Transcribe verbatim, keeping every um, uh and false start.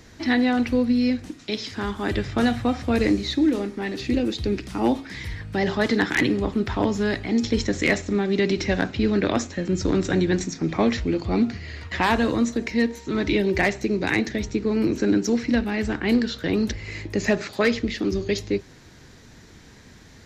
Tanja und Tobi, ich fahre heute voller Vorfreude in die Schule und meine Schüler bestimmt auch, weil heute nach einigen Wochen Pause endlich das erste Mal wieder die Therapiehunde Osthessen zu uns an die Vinzenz-von-Paul-Schule kommen. Gerade unsere Kids mit ihren geistigen Beeinträchtigungen sind in so vieler Weise eingeschränkt, deshalb freue ich mich schon so richtig.